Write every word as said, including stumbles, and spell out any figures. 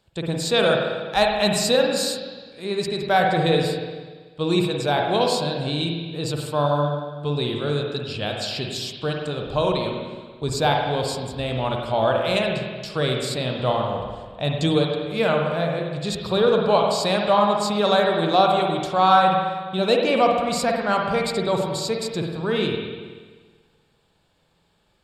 to consider. And, and Sims, this gets back to his belief in Zach Wilson. He is a firm believer that the Jets should sprint to the podium with Zach Wilson's name on a card and trade Sam Darnold and do it, you know, just clear the book. Sam Darnold, see you later. We love you. We tried. You know, they gave up three second-round picks to go from six to three.